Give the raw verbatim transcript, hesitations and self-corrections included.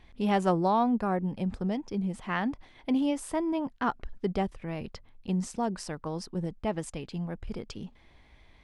He has a long garden implement in his hand, and he is sending up the death rate in slug circles with a devastating rapidity.